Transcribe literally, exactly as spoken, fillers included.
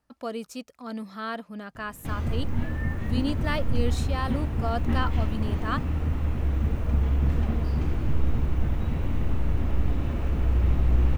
परिचित अनुहार हुनका साथै विनीतलाई ईर्ष्यालु कदका अभिनेता